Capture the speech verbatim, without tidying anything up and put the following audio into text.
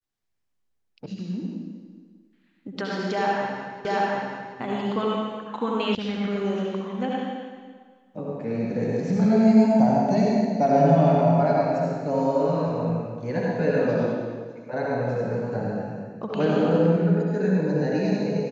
Entonces ya, ya ahí con, con eso me podría recomendar. Ok, tres, tres semanas es bastante. Tal vez no, no para conocer todo lo que quieras, pero sí para conocer bastante. Ok, Bueno, por ejemplo, lo que te recomendaría es